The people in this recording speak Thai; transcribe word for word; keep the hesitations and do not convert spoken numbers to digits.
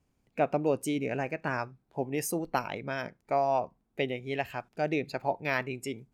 กับตำรวจจีนหรืออะไรก็ตามผมนี่สู้ตายมากก็เป็นอย่างนี้แหละครับก็ดื่มเฉพาะงานจริงๆ